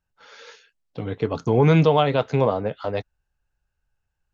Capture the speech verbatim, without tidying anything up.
좀 이렇게 막 노는 동아리 같은 건 안 해, 안 해.